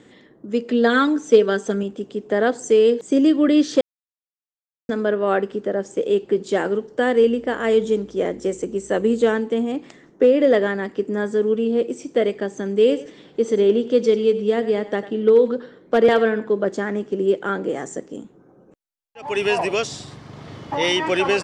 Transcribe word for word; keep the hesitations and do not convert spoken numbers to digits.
विकलांग सेवा समिति की तरफ से सिलीगुड़ी शहर नंबर वार्ड की तरफ से एक जागरूकता रैली का आयोजन किया। जैसे कि सभी जानते हैं पेड़ लगाना कितना जरूरी है, इसी तरह का संदेश इस रैली के जरिए दिया गया ताकि लोग पर्यावरण को बचाने के लिए आगे आ सकें। परिवेश दिवस এই পরিবেশ